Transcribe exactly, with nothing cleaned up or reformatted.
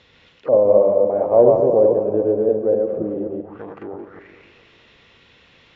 Uh, my house so I can live in it rent free. Thank you.